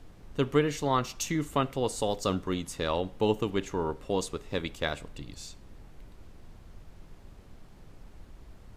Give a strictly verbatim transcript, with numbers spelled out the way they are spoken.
The British launched two frontal assaults on Breed's Hill, both of which were repulsed with heavy casualties.